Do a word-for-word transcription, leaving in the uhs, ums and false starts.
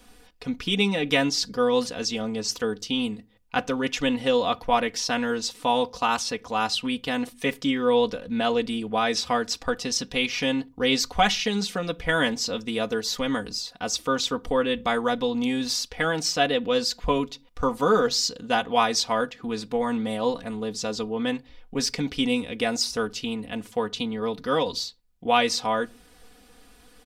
competing against girls as young as thirteen. At the Richmond Hill Aquatic Center's Fall Classic last weekend, fifty-year-old Melody Wisehart's participation raised questions from the parents of the other swimmers. As first reported by Rebel News, parents said it was, quote, perverse that Wisehart, who was born male and lives as a woman, was competing against thirteen and fourteen-year-old girls. Wisehart,